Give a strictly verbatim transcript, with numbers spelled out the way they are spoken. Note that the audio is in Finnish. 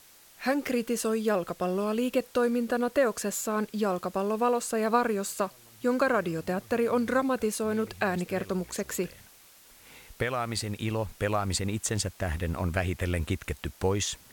Hän kritisoi jalkapalloa liiketoimintana teoksessaan Jalkapallo valossa ja varjossa, jonka radioteatteri on dramatisoinut äänikertomukseksi. Pelaamisen ilo, pelaamisen itsensä tähden on vähitellen kitketty pois